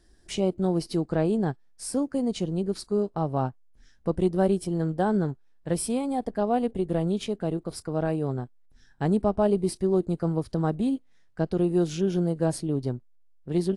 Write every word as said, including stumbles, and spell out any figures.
сообщает «Новости Украина» с ссылкой на Черниговскую ОВА. По предварительным данным, россияне атаковали приграничье Корюковского района. Они попали беспилотником в автомобиль, который вез сжиженный газ людям. В результате